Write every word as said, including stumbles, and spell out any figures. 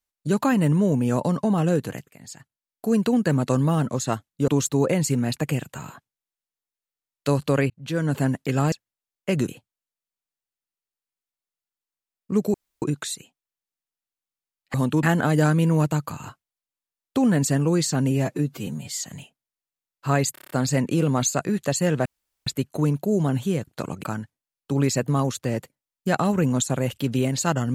Jokainen muumio on oma löytöretkensä, kuin tuntematon maanosa jo tutustuu ensimmäistä kertaa. Tohtori Jonathan Elias Egui. Luku yksi. Hän ajaa minua takaa. Tunnen sen luissani ja ytimissäni. Haistan sen ilmassa yhtä selvästi kuin kuuman hiektologikan, tuliset mausteet ja auringossa rehkivien sadan